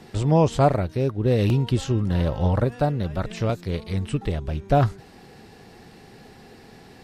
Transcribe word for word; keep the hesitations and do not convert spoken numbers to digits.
Asmo zarrak, eh, gure eginkizun eh, horretan eh, bertsoak eh, entzutea baita.